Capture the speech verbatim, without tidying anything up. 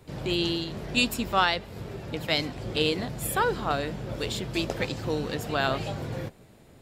the Beauty Vibe event in Soho, which should be pretty cool as well.